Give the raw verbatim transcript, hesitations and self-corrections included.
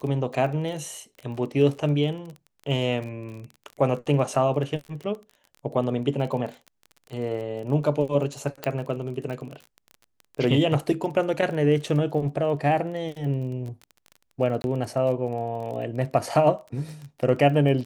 comiendo carnes, embutidos también, em, cuando tengo asado, por ejemplo, o cuando me invitan a comer. Eh, nunca puedo rechazar carne cuando me invitan a comer. Pero yo ya no estoy comprando carne, de hecho no he comprado carne en... Bueno, tuve un asado como el mes pasado, pero carne en el